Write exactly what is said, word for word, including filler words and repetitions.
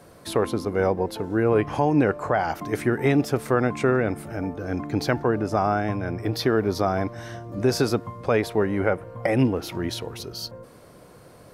Resources available to really hone their craft. If you're into furniture and, and, and contemporary design and interior design, this is a place where you have endless resources.